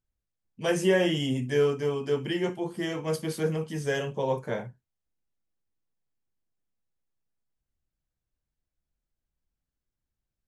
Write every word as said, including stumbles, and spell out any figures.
Mas e aí? Deu, deu, deu briga porque algumas pessoas não quiseram colocar.